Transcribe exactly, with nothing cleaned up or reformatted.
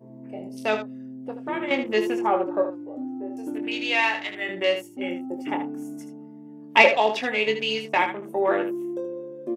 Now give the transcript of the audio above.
Okay, so the front end, this is how the post looks. This is the media, and then this is the text. I alternated these back and forth